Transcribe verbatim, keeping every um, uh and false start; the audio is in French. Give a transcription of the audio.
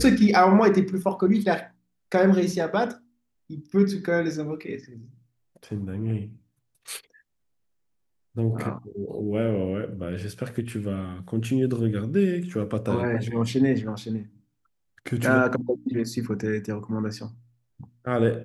ceux qui, à un moment, étaient plus forts que lui, qu'il a quand même réussi à battre, il peut tout quand même les invoquer. C'est C'est une dinguerie. Donc, euh, voilà. ouais, ouais, ouais. Bah, j'espère que tu vas continuer de regarder, que tu vas pas t'arrêter, Ouais, je vais enchaîner, je vais enchaîner. que tu vas... Ah, comme d'habitude, je vais suivre tes, tes recommandations. Allez.